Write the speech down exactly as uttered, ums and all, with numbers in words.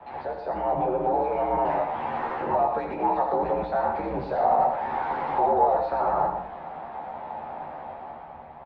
Sa mga bulabaw na mga pwedeng makatulong sa akin sa kuha sa